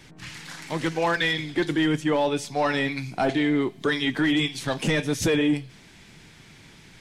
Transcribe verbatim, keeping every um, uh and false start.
Well, good morning. Good to be with you all this morning. I do bring you greetings from Kansas City.